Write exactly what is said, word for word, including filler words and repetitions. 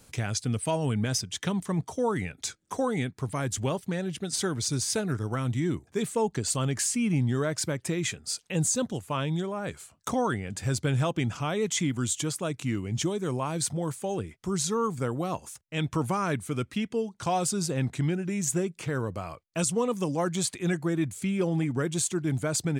Cast and the following message come from Corient. Corient provides wealth management services centered around you. They focus on exceeding your expectations and simplifying your life. Corient has been helping high achievers just like you enjoy their lives more fully, preserve their wealth, and provide for the people, causes, and communities they care about. As one of the largest integrated fee-only registered investment